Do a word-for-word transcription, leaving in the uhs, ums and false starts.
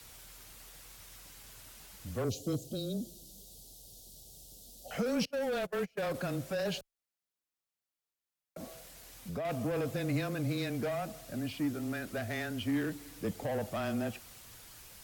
Verse fifteen, whosoever shall confess God dwelleth in him and he in God. Let me see the, the hands here that qualify in that.